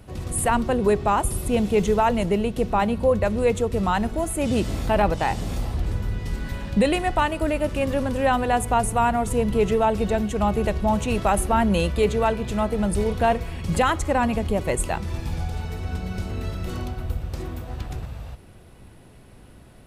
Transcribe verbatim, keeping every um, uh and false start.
Sample हुए पास। CM Kejriwal ने दिल्ली के पानी को डब्ल्यूएचओ के मानकों से भी खरा बताया। दिल्ली में पानी को लेकर केंद्रीय मंत्री रामविलास पासवान और सीएम केजरीवाल की जंग चुनौती तक पहुंची। पासवान ने केजरीवाल की चुनौती मंजूर कर जांच कराने का किया फैसला।